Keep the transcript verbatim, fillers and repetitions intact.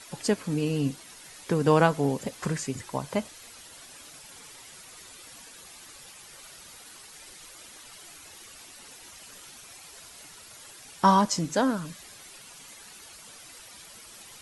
억제품이 또 너라고 부를 수 있을 것 같아? 아, 진짜?